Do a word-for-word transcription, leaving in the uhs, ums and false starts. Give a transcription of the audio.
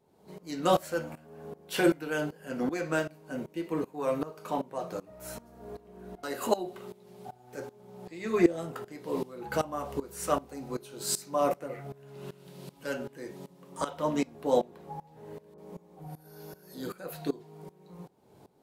innocent children and women and people who are not combatants. I hope that you young people will come up with something which is smarter than the atomic bomb. You have to